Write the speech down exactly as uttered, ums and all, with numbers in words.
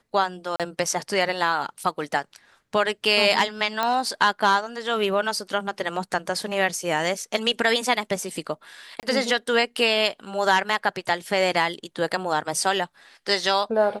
cuando empecé a estudiar en la facultad, porque al Ujú, menos acá donde yo vivo nosotros no tenemos tantas universidades, en mi provincia en específico. Entonces ujú, yo tuve que mudarme a Capital Federal y tuve que mudarme sola. Entonces yo claro.